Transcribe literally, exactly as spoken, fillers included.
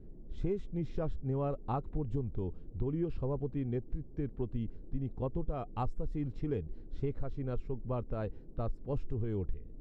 শেষ নিঃশ্বাস নেওয়ার আগ পর্যন্ত দলীয় সভাপতির নেতৃত্বের প্রতি তিনি কতটা আস্থাশীল ছিলেন শেখ হাসিনার শোকবার্তায় তা স্পষ্ট হয়ে ওঠে।